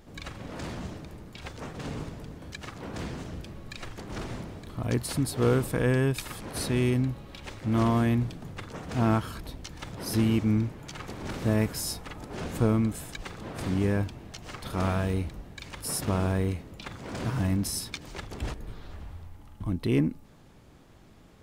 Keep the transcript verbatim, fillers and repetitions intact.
dreizehn, zwölf, elf, zehn, neun, acht, sieben, sechs, fünf, vier, drei, zwei, eins. Und den